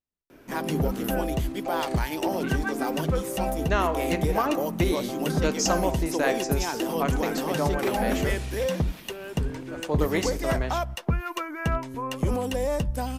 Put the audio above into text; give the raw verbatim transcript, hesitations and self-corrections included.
Now, it might be that some of these axes are things we don't want to measure, for the reason that I mentioned.